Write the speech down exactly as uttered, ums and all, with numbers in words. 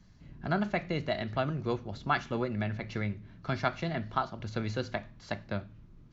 Another factor is that employment growth was much lower in manufacturing construction and parts of the services sector